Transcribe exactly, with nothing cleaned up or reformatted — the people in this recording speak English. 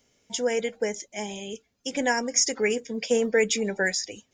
He graduated with a economics degree from Cambridge University.